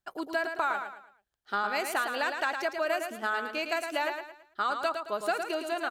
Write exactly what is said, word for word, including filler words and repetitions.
उत्तर पाड. हांवें सांगलां ताचे परस ल्हान केक आसल्यार हांव तो कसोच घेवचो ना.